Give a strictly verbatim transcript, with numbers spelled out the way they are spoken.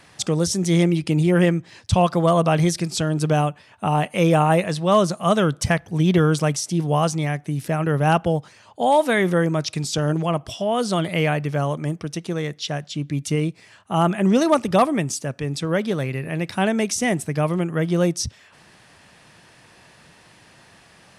Go listen to him. You can hear him talk well about his concerns about uh, A I, as well as other tech leaders like Steve Wozniak, the founder of Apple, all very, very much concerned, want to pause on A I development, particularly at ChatGPT, um, and really want the government to step in to regulate it. And it kind of makes sense. The government regulates